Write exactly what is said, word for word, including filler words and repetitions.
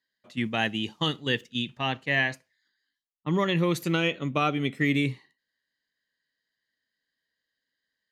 To you by the Hunt, Lift, Eat podcast. I'm running host tonight. I'm Bobby McCready.